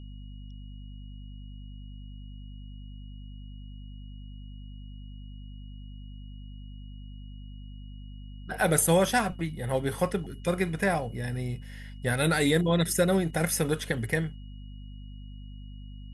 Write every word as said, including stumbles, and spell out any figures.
لا بس هو شعبي، يعني هو بيخاطب التارجت بتاعه يعني. يعني انا ايام وانا في ثانوي، انت عارف السندوتش كان بكام؟